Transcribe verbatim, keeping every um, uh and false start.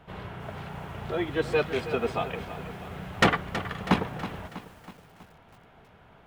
So you can just set this to the side.